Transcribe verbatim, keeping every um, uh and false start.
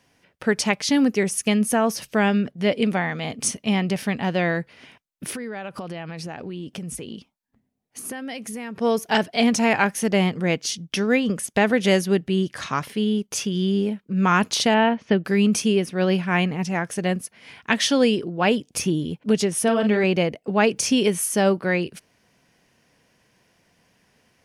protection with your skin cells from the environment and different other free radical damage that we can see. Some examples of antioxidant-rich drinks, beverages would be coffee, tea, matcha. So green tea is really high in antioxidants. Actually, white tea, which is so underrated. White tea is so great.